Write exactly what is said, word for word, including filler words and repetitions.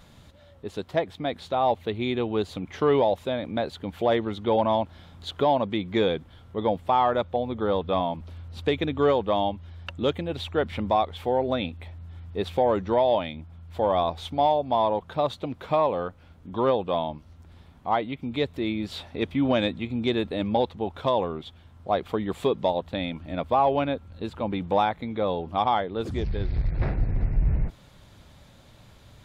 It's a Tex-Mex style fajita with some true authentic Mexican flavors going on. It's gonna be good. We're gonna fire it up on the Grill Dome. Speaking of Grill Dome, look in the description box for a link. It's for a drawing for a small model custom color Grill Dome. Alright, you can get these, if you win it, you can get it in multiple colors, like for your football team. And if I win it, it's gonna be black and gold. Alright, let's get busy.